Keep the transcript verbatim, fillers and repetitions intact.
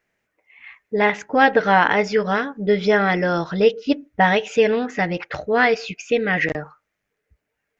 La Squadra Azzurra devient alors l'équipe par excellence avec trois succès majeurs.